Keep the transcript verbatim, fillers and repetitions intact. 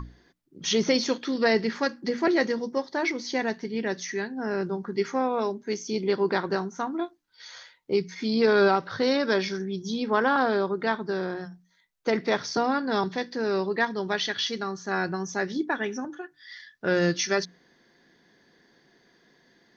J'essaye surtout, ben, des fois, des fois, il y a des reportages aussi à la télé là-dessus, hein, euh, donc des fois, on peut essayer de les regarder ensemble. Et puis euh, après, ben, je lui dis, voilà, euh, regarde euh, telle personne. En fait, euh, regarde, on va chercher dans sa dans sa vie, par exemple. Euh, tu vas